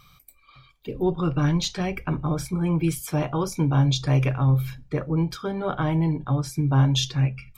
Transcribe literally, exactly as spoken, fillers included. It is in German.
Der obere Bahnsteig am Außenring wies zwei Außenbahnsteige auf, der untere nur einen Außenbahnsteig.